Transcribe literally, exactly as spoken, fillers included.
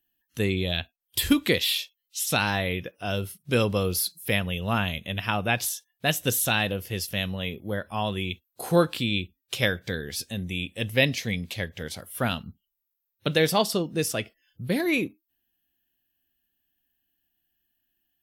the uh, Tookish side of Bilbo's family line, and how that's that's the side of his family where all the quirky characters and the adventuring characters are from. But there's also this like very